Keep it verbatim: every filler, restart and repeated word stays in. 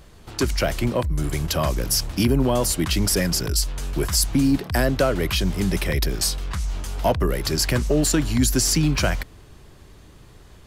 tracking of moving targets, even while switching sensors, with speed and direction indicators. Operators can also use the scene tracker